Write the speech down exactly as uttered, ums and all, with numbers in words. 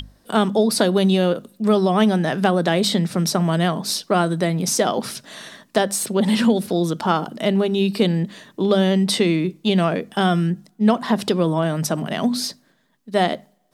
um, also when you're relying on that validation from someone else rather than yourself, that's when it all falls apart. And when you can learn to, you know, um, not have to rely on someone else, that